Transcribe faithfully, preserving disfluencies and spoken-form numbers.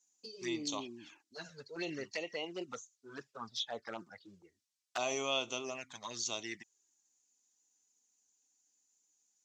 اتنين صح. ناس بتقول ان التالت هينزل بس لسه ما فيش حاجه كلام اكيد يعني. ايوه ده اللي انا كان قصدي عليه.